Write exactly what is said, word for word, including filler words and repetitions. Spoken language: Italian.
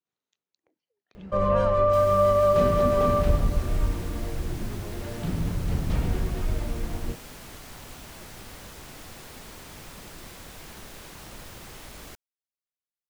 Gli operai.